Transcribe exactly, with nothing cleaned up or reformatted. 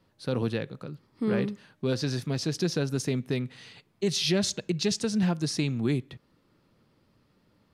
Sir हो जाएगा कल, right? Versus if my sister says the same thing, it's just, it just doesn't have the same weight.